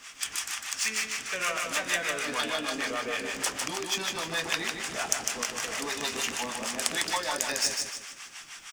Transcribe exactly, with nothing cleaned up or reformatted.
Sì, però l'italiano non va bene. duecento metri, duecento cinquanta metri, poi a destra.